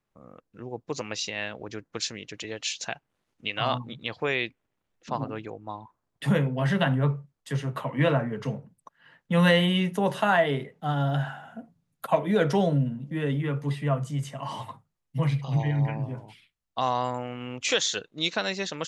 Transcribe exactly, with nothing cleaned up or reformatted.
嗯，如果不怎么咸，我就不吃米，就直接吃菜。你呢？你啊。你会放很多我油吗？对，我是感觉就是口儿越来越重，因为做菜，呃，口儿越重越越不需要技巧，我是我这样感觉。哦，嗯，确实，你看那些什么